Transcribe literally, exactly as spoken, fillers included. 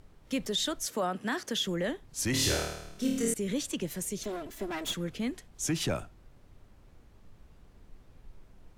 Gibt es Schutz vor und nach der Schule? Sicher. Gibt es die richtige Versicherung für mein Schulkind? Sicher.